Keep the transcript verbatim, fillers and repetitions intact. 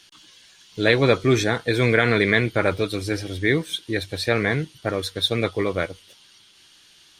L'aigua de pluja és un gran aliment per a tots els éssers vius i especialment per als que són de color verd.